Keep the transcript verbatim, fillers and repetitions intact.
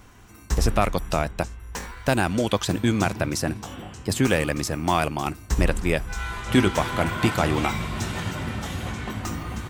Ja se tarkoittaa, että tänään muutoksen ymmärtämisen ja syleilemisen maailmaan meidät vie Tylypahkan pikajuna.